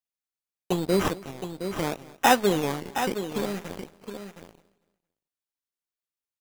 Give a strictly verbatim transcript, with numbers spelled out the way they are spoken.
invisible, that everyone, everyone.